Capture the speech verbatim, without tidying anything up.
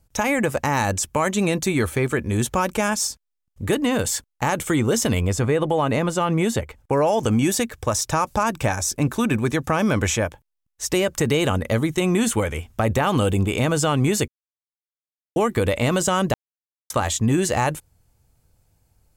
Tired of ads barging into your favorite news podcasts? Good news. Ad-free listening is available on Amazon Music for all the music plus top podcasts included with your Prime membership. Stay up to date on everything newsworthy by downloading the Amazon Music or go to amazon dot com slash news ad.